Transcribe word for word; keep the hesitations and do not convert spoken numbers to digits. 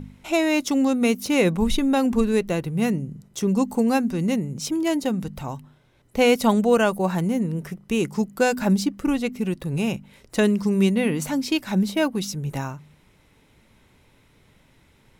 해외 중문 매체 보신방 보도에 따르면 중국 공안부는 십 년 전부터 대정보라고 하는 극비 국가 감시 프로젝트를 통해 전 국민을 상시 감시하고 있습니다.